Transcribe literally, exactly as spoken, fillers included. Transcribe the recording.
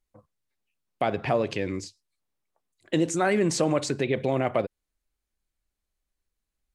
by the Pelicans. And it's not even so much that they get blown out by the